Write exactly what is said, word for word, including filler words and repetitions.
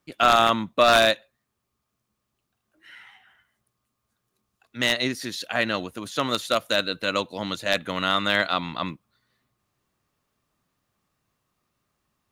Um, but man, it's just I know with, with some of the stuff that, that that Oklahoma's had going on there, I'm I'm